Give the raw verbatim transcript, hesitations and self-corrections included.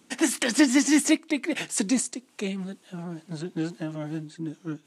The sadistic, sadistic game that never ends, it never ends, it never ends.